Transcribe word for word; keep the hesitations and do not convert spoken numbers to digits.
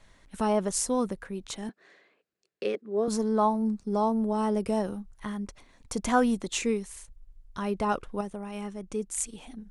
If I ever saw the creature, it was a long, long while ago, and, to tell you the truth, I doubt whether I ever did see him.